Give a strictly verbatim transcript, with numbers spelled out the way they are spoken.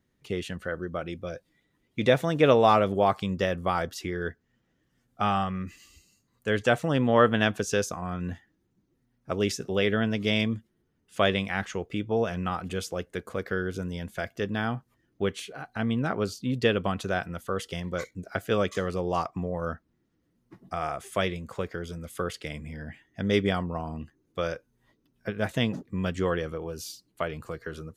for everybody, but you definitely get a lot of Walking Dead vibes here. Um, there's definitely more of an emphasis on, at least later in the game, fighting actual people and not just like the clickers and the infected now, which, I mean, that was, you did a bunch of that in the first game, but I feel like there was a lot more uh, fighting clickers in the first game here. And maybe I'm wrong, but I think majority of it was fighting clickers in the